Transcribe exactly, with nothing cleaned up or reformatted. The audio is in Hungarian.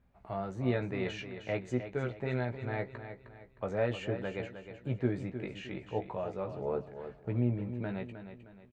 Az I N D-s exit történetnek az elsődleges időzítési oka az az volt, hogy mi, mint menedzser